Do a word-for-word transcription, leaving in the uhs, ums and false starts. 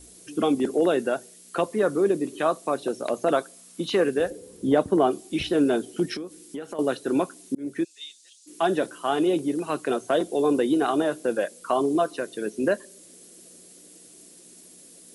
oluşturan bir olayda kapıya böyle bir kağıt parçası asarak içeride yapılan, işlenilen suçu yasallaştırmak mümkün değildir. Ancak haneye girme hakkına sahip olan da yine anayasa ve kanunlar çerçevesinde